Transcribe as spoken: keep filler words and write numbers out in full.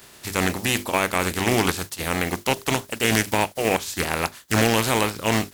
siitä on niinku viikko aikaa jotenkin luulisi, että siihen on niinku tottunut, että ei niitä vaan oo siellä. Niin mulla on sellaiset, on